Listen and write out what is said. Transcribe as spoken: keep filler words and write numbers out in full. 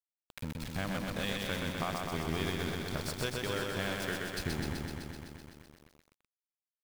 contamination possibly leading to testicular cancer two.